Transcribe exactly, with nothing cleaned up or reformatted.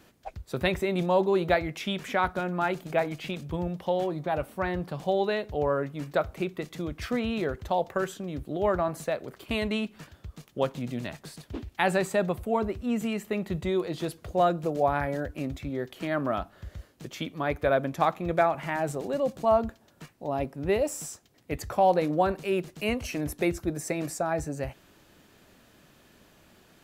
So thanks to Indie Mogul, you got your cheap shotgun mic, you got your cheap boom pole, you've got a friend to hold it, or you've duct taped it to a tree or a tall person you've lured on set with candy. What do you do next? As I said before, the easiest thing to do is just plug the wire into your camera. The cheap mic that I've been talking about has a little plug like this. It's called a one eighth inch, and it's basically the same size as a